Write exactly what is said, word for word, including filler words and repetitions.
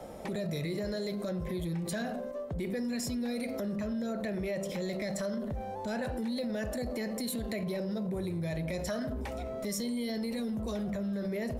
कुरा धेरैजनाले कन्फ्युज हुन्छ। दिपेन्द्र सिंह ऐरी अन्ठाउन्नवटा म्याच खेलेका छन् तर उनले मात्र तेत्तीसवटा गेममा बोलिङ गरेका छन्, त्यसैले यहाँनिर उनको अन्ठाउन्न म्याच